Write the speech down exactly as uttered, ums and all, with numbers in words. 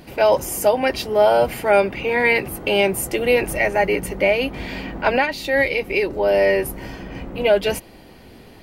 Felt so much love from parents and students as I did today. I'm not sure if it was, you know, just